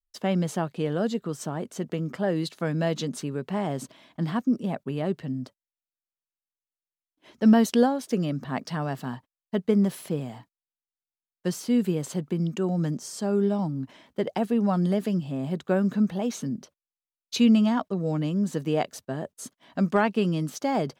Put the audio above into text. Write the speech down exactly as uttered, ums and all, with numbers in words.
Famous archaeological sites had been closed for emergency repairs and hadn't yet reopened. The most lasting impact, however, had been the fear. Vesuvius had been dormant so long that everyone living here had grown complacent, tuning out the warnings of the experts and bragging instead